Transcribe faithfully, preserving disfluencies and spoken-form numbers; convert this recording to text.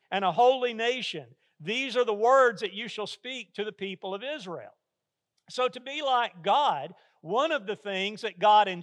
and a holy nation. These are the words that you shall speak to the people of Israel. So to be like God, one of the things that God